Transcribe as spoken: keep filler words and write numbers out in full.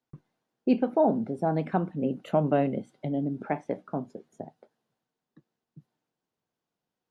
He performed as unaccompanied trombonist in an impressive concert set.